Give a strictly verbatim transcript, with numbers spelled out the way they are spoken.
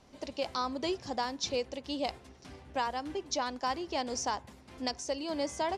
क्षेत्र के आमदई खदान क्षेत्र की है। प्रारंभिक जानकारी के अनुसार नक्सलियों ने सड़क